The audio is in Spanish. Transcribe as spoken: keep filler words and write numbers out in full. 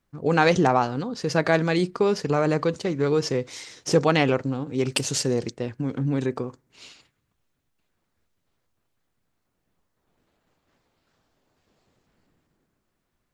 Una vez lavado, ¿no? Se saca el marisco, se lava la concha y luego se, se pone al horno y el queso se derrite. Es muy, es muy rico.